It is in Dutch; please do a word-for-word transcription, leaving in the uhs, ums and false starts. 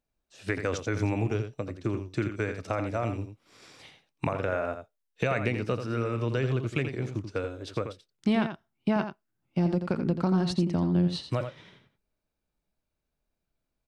Dat vind ik heel sneu voor mijn moeder, want ik natuurlijk wil ik dat haar niet aandoen. Maar uh, ja, ik denk dat dat uh, wel degelijk een flinke invloed uh, is geweest. Ja, ja, ja dat, dat kan haast niet anders. Nee.